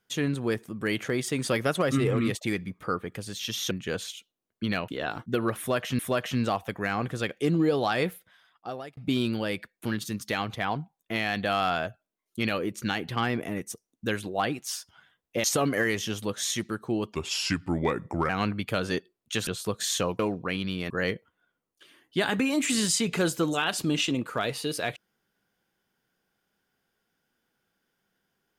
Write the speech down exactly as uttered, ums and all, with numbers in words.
with ray tracing. So like that's why I say mm-hmm. O D S T would be perfect, because it's just so just you know yeah the reflection reflections off the ground. Because like in real life, I like being like, for instance, downtown, and uh you know it's nighttime and it's there's lights, and some areas just look super cool with the super wet ground because it just just looks so, so rainy and great. Yeah, I'd be interested to see, because the last mission in Crysis actually